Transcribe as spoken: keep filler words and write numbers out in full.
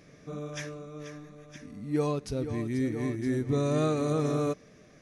يا طبيبا